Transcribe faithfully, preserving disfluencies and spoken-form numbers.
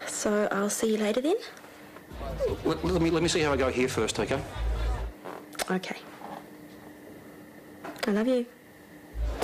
So I'll see you later then. Let, let me let me see how I go here first, okay? Okay. I love you.